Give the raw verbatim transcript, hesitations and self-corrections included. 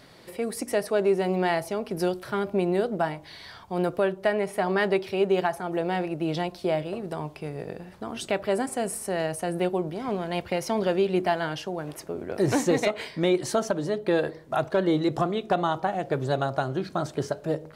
Le fait aussi que ce soit des animations qui durent trente minutes, ben, on n'a pas le temps nécessairement de créer des rassemblements avec des gens qui arrivent. Donc, euh, non, jusqu'à présent, ça, ça, ça se déroule bien. On a l'impression de revivre les talents chauds un petit peu. C'est ça. Mais ça, ça veut dire que, en tout cas, les, les premiers commentaires que vous avez entendus, je pense que ça peut